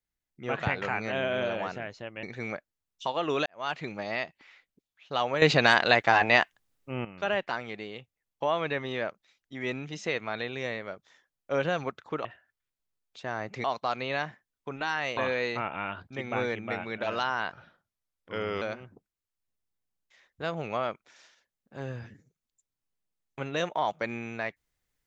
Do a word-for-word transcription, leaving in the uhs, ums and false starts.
มีโอกาสลุ้นเงินรางวัลใช่ใช่ไหมถึงแม้เขาก็รู้แหละว่าถึงแม้เราไม่ได้ชนะรายการเนี้ยก็ได้ตังค์อยู่ดีเพราะว่ามันจะมีแบบอีเวนต์พิเศษมาเรื่อยๆแบบเออถ้าสมมติคุณใช่ถึงออกตอนนี้นะคุณได้เลยหนึ่งหมื่นหนึ่งหมื่นดอลลาร์เออแล้วผมก็แบบเออมันเริ่มออกเป็น